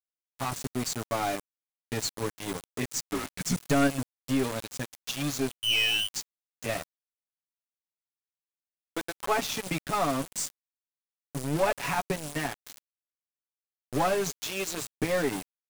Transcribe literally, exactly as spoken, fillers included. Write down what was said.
possibly survive this ordeal. It's, it's a done deal in a sense. Jesus was dead. But the question becomes, what happened next? Was Jesus buried?